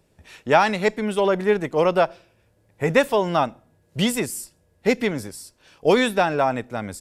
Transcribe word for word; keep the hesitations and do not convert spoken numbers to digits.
Yani hepimiz olabilirdik. Orada hedef alınan biziz, hepimiziz. O yüzden lanetlenmesi